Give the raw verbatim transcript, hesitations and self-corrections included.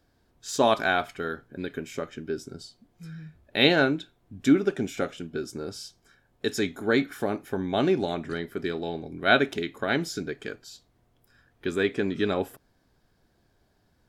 sought after in the construction business. Mm-hmm. And due to the construction business, it's a great front for money laundering for the Alone Eradicate crime syndicates. Because they can, you know,